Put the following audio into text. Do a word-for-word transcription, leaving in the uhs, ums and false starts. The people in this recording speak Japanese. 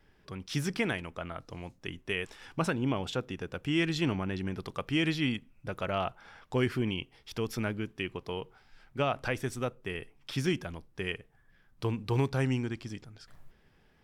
に気づけないのかなと思っていて、まさに今おっしゃっていただいた ピーエルジー のマネジメントとか ピーエルジー だからこういうふうに人をつなぐっていうことが大切だって気づいたのって ど, どのタイミングで気づいたんですか？